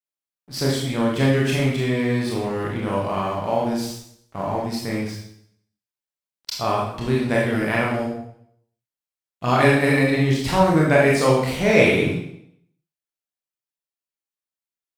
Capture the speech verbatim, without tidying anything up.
such you know gender changes or you know uh, all this uh, all these things, uh, believing that you're an animal, uh, and, and, and you're telling them that it's okay